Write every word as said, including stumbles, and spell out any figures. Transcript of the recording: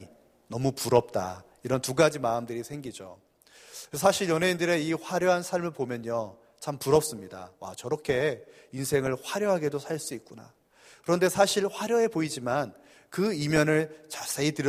너무 부럽다. 이런 두 가지 마음들이 생기죠. 사실 연예인들의 이 화려한 삶을 보면요, 참 부럽습니다. 와, 저렇게 인생을 화려하게도 살 수 있구나. 그런데 사실 화려해 보이지만 그 이면을 자세히 들여